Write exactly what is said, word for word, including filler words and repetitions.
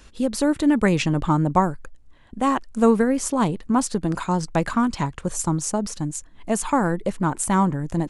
He observed an abrasion upon the bark. That, though very slight, must have been caused by contact with some substance, as hard, if not sounder, than its